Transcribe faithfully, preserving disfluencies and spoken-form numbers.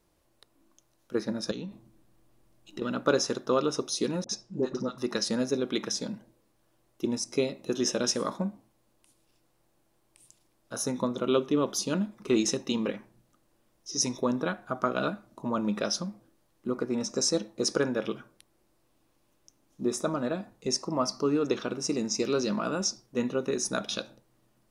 Presionas ahí y te van a aparecer todas las opciones de tus notificaciones de la aplicación. Tienes que deslizar hacia abajo hasta encontrar la última opción que dice timbre. Si se encuentra apagada, como en mi caso, lo que tienes que hacer es prenderla. De esta manera es como has podido dejar de silenciar las llamadas dentro de Snapchat.